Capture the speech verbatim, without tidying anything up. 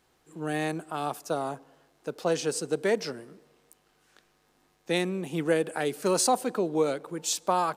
ran after the pleasures of the bedroom. Then he read a philosophical work which sparked